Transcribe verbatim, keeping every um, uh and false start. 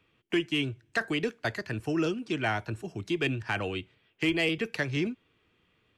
Tuy nhiên, các quỹ đất tại các thành phố lớn như là thành phố Hồ Chí Minh, Hà Nội hiện nay rất khan hiếm.